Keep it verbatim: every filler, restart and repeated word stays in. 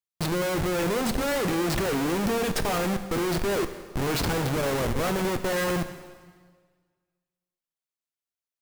It was great. It was great. We didn't do it a ton, but it was great. There was times where I went running with them.